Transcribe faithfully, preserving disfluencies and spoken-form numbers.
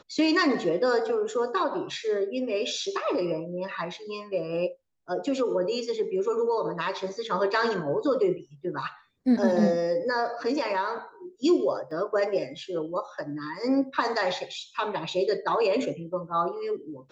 所以那你觉得就是说，到底是因为时代的原因，还是因为呃，就是我的意思是，比如说，如果我们拿陈思诚和张艺谋做对比，对吧？嗯、呃，那很显然，以我的观点是，我很难判断谁他们俩谁的导演水平更高，因为我